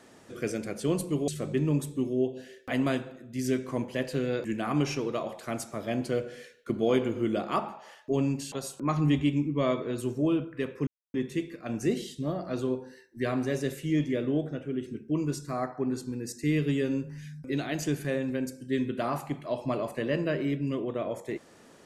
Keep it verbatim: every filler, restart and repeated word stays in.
Präsentationsbüro, das Verbindungsbüro, einmal diese komplette dynamische oder auch transparente Gebäudehülle ab. Und das machen wir gegenüber sowohl der Politik an sich, ne? Also wir haben sehr, sehr viel Dialog natürlich mit Bundestag, Bundesministerien, in Einzelfällen, wenn es den Bedarf gibt, auch mal auf der Länderebene oder auf der